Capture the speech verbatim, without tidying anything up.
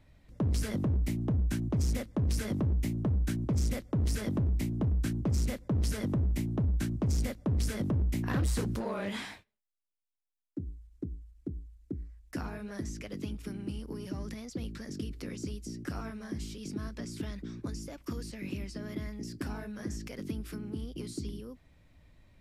Slip, slip, slip, slip, slip, slip, slip, slip, slip. I'm so bored. Karma's got a thing for me. We hold hands, make plans, keep the receipts. Karma, she's my best friend. One step closer, here's how it ends. Karma's got a thing for me. You see you